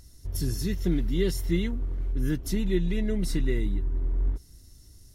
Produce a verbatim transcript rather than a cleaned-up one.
Tezzi tmedyezt-iw d tilelli n umeslay.